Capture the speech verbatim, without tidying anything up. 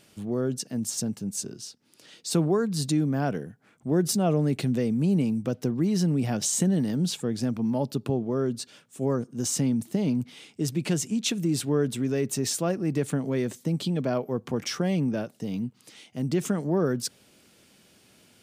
words and sentences. So words do matter. Words not only convey meaning, but the reason we have synonyms, for example, multiple words for the same thing, is because each of these words relates a slightly different way of thinking about or portraying that thing, and different words